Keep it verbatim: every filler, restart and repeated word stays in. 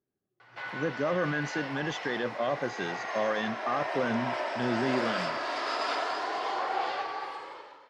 The government's administrative offices are in Auckland, New Zealand.